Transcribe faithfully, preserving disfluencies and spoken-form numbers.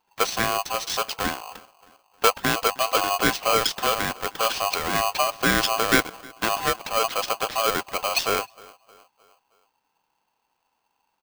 The field has set free. The people are placed by study because the ring path is the ribbon.